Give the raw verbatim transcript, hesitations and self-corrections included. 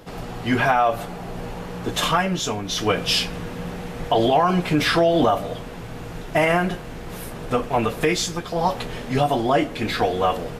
You have the time zone switch, alarm control level, and the, on the face of the clock, you have a light control level.